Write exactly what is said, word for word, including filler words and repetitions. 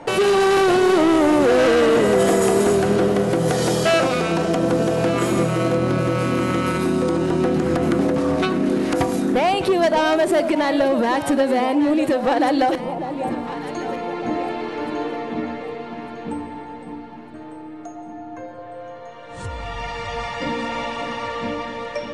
Thank you በጣም አመሰግናለሁ። Back to the band ሙኒት እባላለሁ።